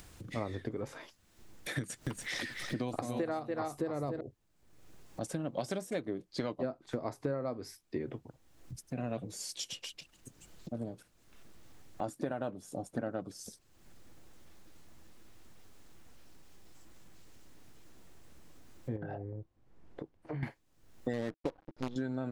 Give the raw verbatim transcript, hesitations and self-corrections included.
ああ塗ってください。不動産アステラアステラアステララボアステララボアステラ製薬違うか。いや違うアステララブスっていうところ。アステララブスちょちょちょちょアステララブスアステララブスえーっとえーっとはちじゅうなな